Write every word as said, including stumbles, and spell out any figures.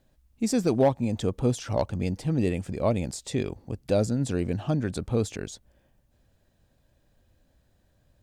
He says that walking into a poster hall can be intimidating for the audience too, with dozens or even hundreds of posters.